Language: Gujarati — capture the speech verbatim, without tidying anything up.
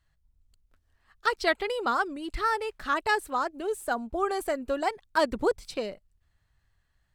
આ ચટણીમાં મીઠા અને ખાટા સ્વાદનું સંપૂર્ણ સંતુલન અદ્ભુત છે.